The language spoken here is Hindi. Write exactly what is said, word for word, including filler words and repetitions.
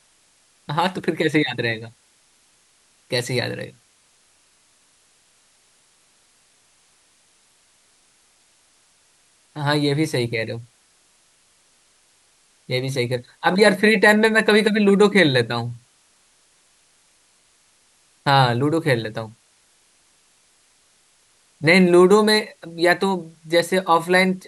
हाँ तो फिर कैसे याद रहेगा? कैसे याद रहेगा? हाँ ये भी सही कह रहे हो। ये भी सही कह रहे हो। अब यार फ्री टाइम में मैं कभी कभी लूडो खेल लेता हूँ। हाँ लूडो खेल लेता हूँ। नहीं लूडो में या तो जैसे ऑफलाइन